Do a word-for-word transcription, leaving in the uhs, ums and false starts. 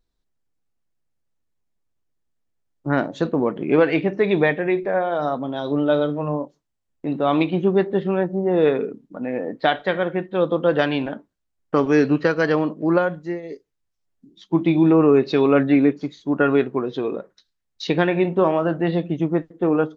হ্যাঁ, সে তো বটেই। এবার এক্ষেত্রে কি ব্যাটারিটা মানে আগুন লাগার কোনো, কিন্তু আমি কিছু ক্ষেত্রে শুনেছি যে মানে চার চাকার ক্ষেত্রে অতটা জানি না, তবে দু চাকা যেমন ওলার যে স্কুটি গুলো রয়েছে, ওলার যে ইলেকট্রিক স্কুটার বের করেছে ওলা, সেখানে কিন্তু আমাদের দেশে কিছু ক্ষেত্রে ওলা